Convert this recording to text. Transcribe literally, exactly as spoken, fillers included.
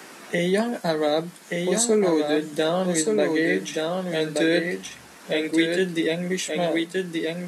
A young Arab a also young loaded Arab down with luggage down and, and greeted the Englishman.